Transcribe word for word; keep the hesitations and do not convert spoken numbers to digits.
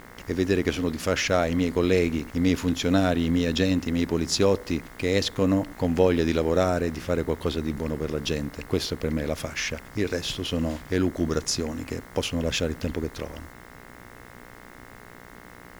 e vedere che sono di fascia A i miei colleghi, i miei funzionari, i miei agenti, i miei poliziotti che escono con voglia di lavorare, di fare qualcosa di buono per la gente. Questo per me è la fascia, il resto sono elucubrazioni che possono lasciare il tempo che trovano.